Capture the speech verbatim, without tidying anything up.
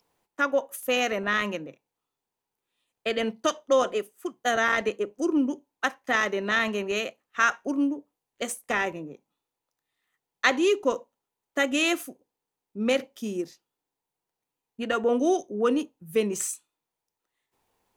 tago feere naange nde. Eɗen toɗɗoɗe fuɗɗaraade e ɓurndu ɓattaade naange nge haa ɓurndu ɗeskaage nge. Adii ko tageefu Merkiir, ɗiɗaɓo ngu woni Venis.